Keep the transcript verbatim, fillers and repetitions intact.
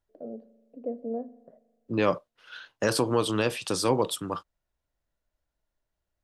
und gegessen, ne? Ja. Er ist auch immer so nervig, das sauber zu machen.